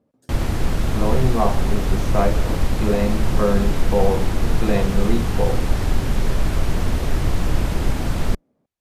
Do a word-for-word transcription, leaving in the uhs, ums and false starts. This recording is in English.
Loin Loch is the site of Glen Burn Falls, Glen Reid Falls.